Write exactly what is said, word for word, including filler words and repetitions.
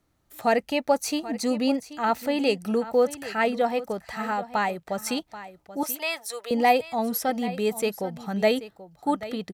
फर्केपछि जुबिन आफैले ग्लुकोज खाइरहेको थाहा पाएपछि उसले जुबिनलाई औषधि बेचेको भन्दै कुटपिट